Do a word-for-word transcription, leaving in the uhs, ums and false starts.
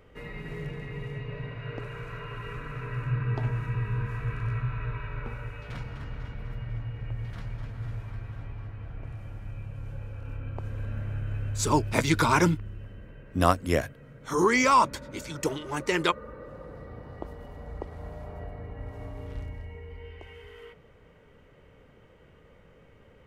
So, have you got him? Not yet. Hurry up, if you don't want them to...